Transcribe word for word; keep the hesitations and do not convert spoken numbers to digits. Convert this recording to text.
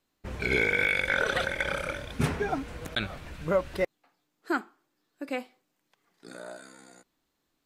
We're okay. Huh. Okay.